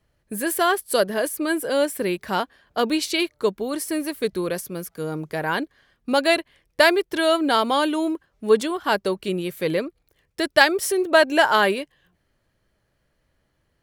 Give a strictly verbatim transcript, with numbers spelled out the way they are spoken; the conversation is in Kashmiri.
زٕ ساس ژۄدہَس منٛز ٲس ریکھا ابھیشیک کپوٗر سنٛز فِطورس منٛز کٲم کران مگر تٔمۍ ترٲو نامعلوم وجوٗہاتو کِنۍ یہِ فِلم تہٕ تٔمۍ سٕنٛدِ بدلہٕ آیہِ۔